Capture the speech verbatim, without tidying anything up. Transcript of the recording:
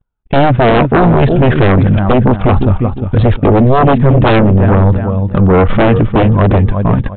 Evil will always to be found in feeble flutter, as if we were newly come down in the world, and were afraid of being identified.